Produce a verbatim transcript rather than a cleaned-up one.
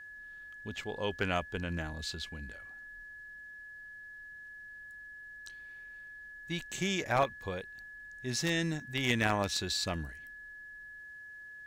which will open up an analysis window. The key output is in the analysis summary.